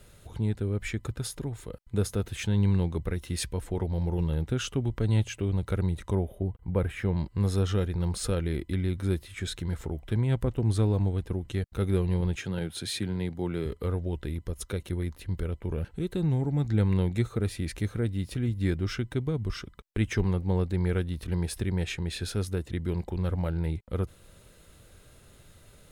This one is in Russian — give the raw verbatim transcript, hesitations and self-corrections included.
Это вообще катастрофа. Достаточно немного пройтись по форумам Рунета, чтобы понять, что накормить кроху борщом на зажаренном сале или экзотическими фруктами, а потом заламывать руки, когда у него начинаются сильные боли, рвота и подскакивает температура, это норма для многих российских родителей, дедушек и бабушек. Причем над молодыми родителями, стремящимися создать ребенку нормальный рацион,